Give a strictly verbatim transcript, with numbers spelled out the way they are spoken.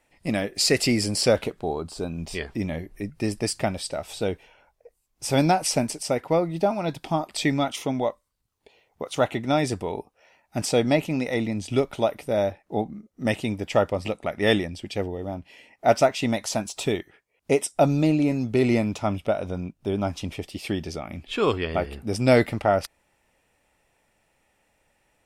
you know, cities and circuit boards and, yeah. you know, it, there's this kind of stuff. So, so in that sense, it's like, well, you don't want to depart too much from what what's recognizable. And so making the aliens look like they're, or making the tripods look like the aliens, whichever way around, that actually makes sense too. It's a million billion times better than the nineteen fifty-three design. Sure, yeah, like, yeah, yeah. There's no comparison.